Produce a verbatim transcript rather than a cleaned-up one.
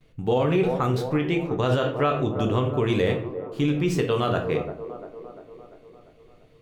বৰ্ণিল সাংস্কৃতিক শোভাযাত্ৰা উদ্বোধন কৰিলে শিল্পী চেতনা দাসে।